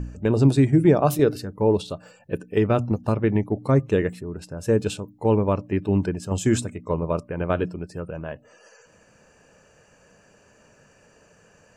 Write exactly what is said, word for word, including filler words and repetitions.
Meillä on semmoisia hyviä asioita siellä koulussa, että ei välttämättä tarvitse niinku kaikkea keksiä uudestaan. Ja se, että jos on kolme varttia tunti, niin se on syystäkin kolme varttia ne välitunnit sieltä ja näin.